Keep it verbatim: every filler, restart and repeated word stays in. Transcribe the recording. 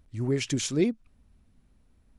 You wish to sleep?